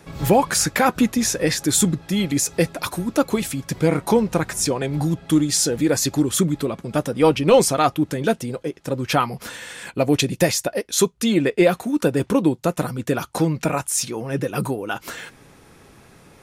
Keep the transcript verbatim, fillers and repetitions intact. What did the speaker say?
Vox capitis est subtilis et acuta quae fit per contractionem gutturis. Vi rassicuro subito, la puntata di oggi non sarà tutta in latino e traduciamo. La voce di testa è sottile e acuta ed è prodotta tramite la contrazione della gola.